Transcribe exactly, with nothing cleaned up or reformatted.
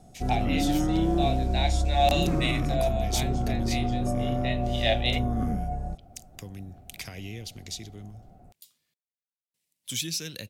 uh, agency called the National Data Management Agency, N D M A. På min karriere, hvis man kan sige det på den måde. Du siger selv, at